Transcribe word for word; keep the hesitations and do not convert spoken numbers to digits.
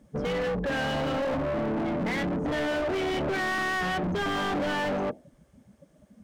to go, and so we grabbed all the